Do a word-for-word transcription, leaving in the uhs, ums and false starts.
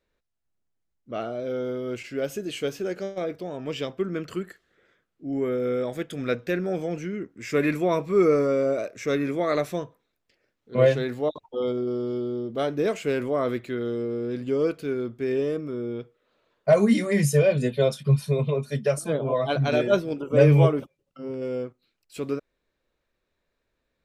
Bah, euh, je suis assez, je suis assez d'accord avec toi, hein. Moi, j'ai un peu le même truc où, euh, en fait, on me l'a tellement vendu. Je suis allé le voir un peu. Euh, je suis allé le voir à la fin. Euh, je suis Ouais. allé le voir. Euh, bah, d'ailleurs, je suis allé le voir avec euh, Elliot, euh, P M. euh, Ah oui, oui, c'est vrai, vous avez fait un truc entre, entre garçons Ouais, pour en- voir un à, film à la de base, on devait aller voir d'amour. le film euh, sur Donald.